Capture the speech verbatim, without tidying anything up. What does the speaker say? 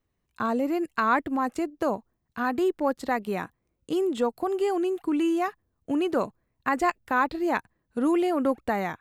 ᱟᱞᱮᱨᱮᱱ ᱟᱨᱴ ᱢᱟᱪᱮᱫ ᱫᱚ ᱟᱹᱰᱤᱭ ᱯᱚᱪᱨᱟ ᱜᱮᱭᱟ ᱾ ᱤᱧ ᱡᱚᱠᱷᱚᱱ ᱜᱮ ᱩᱱᱤᱧ ᱠᱩᱞᱤᱭᱮᱭᱟ, ᱩᱱᱤ ᱫᱚ ᱟᱡᱟᱜ ᱠᱟᱴᱷ ᱨᱮᱭᱟᱜ ᱨᱩᱞᱮ ᱚᱰᱚᱠ ᱛᱟᱭᱟ ᱾